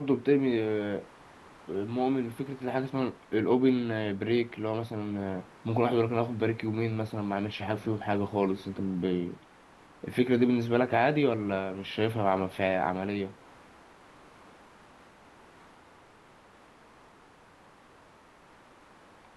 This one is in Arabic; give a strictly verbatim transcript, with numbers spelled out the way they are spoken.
برضه بترمي آه، مؤمن بفكرة إن حاجة اسمها الأوبن بريك، اللي هو مثلا آه، ممكن واحد يقول لك أنا آخد بريك يومين مثلا ما أعملش حاجة فيهم حاجة خالص. أنت ب... الفكرة دي بالنسبة لك عادي ولا مش شايفها عم- فع- عملية؟